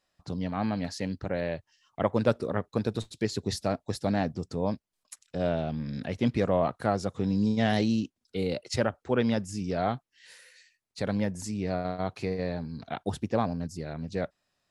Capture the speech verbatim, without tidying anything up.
Mia mamma mi ha sempre... Ho raccontato, ho raccontato spesso questa, questo aneddoto. Um, ai tempi ero a casa con i miei e c'era pure mia zia, c'era mia zia che... Uh, ospitavamo mia zia, mia zia